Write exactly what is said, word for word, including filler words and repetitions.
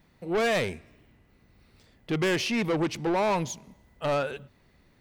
way to Beersheba, which belongs uh,